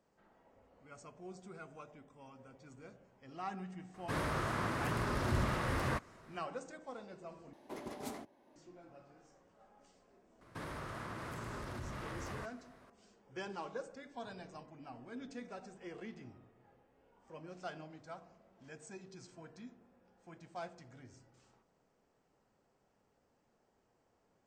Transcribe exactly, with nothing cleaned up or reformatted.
We are supposed to have what we call, that is the a line which we form. Now, let's take for an example. Instrument that is the instrument. Then now, let's take for an example now. When you take that is a reading from your clinometer, let's say it is forty, forty-five degrees.